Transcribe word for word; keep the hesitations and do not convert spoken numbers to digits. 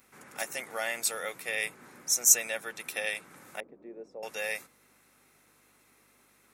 I think rhymes are okay, since they never decay. I could do this all day.